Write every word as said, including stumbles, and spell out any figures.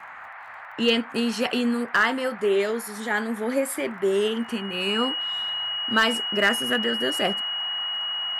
E, e, e não, ai meu Deus, já não vou receber, entendeu? Mas graças a Deus deu certo.